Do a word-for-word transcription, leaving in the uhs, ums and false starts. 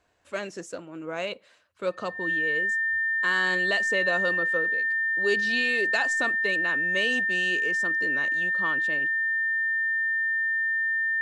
friends with someone, right, for a couple years, and let's say they're homophobic, would you, that's something that maybe is something that you can't change.